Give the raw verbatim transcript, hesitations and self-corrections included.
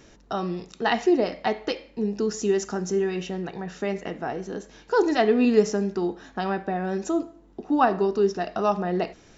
um like I feel that I take into serious consideration like my friends' advices cause these I don't really listen to like my parents so who I go to is like a lot of my lecturers